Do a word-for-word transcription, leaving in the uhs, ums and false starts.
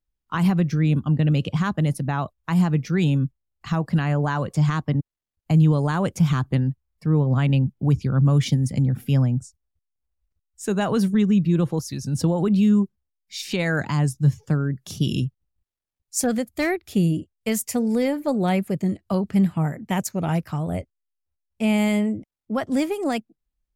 I have a dream. I'm going to make it happen. It's about, I have a dream. How can I allow it to happen? And you allow it to happen through aligning with your emotions and your feelings. So that was really beautiful, Susan. So what would you share as the third key? So the third key is to live a life with an open heart. That's what I call it. And what living like